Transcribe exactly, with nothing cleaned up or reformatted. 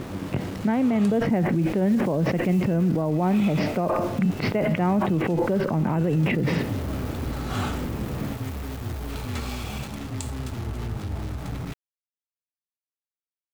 Nine members have returned for a second term, while one has stopped, stepped down to focus on other interests.